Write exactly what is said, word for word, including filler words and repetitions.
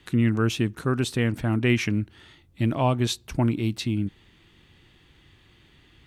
University of Kurdistan Foundation in August twenty eighteen.